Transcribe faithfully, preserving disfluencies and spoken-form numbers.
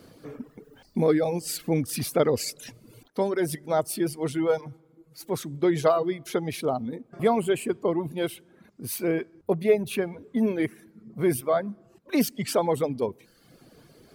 moją z funkcji starosty. Tą rezygnację złożyłem w sposób dojrzały i przemyślany. Wiąże się to również z objęciem innych wyzwań bliskich samorządowi.